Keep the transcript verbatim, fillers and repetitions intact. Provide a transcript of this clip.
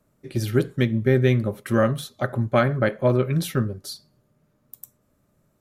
The music is rhythmic beating of drums accompanied by other instruments.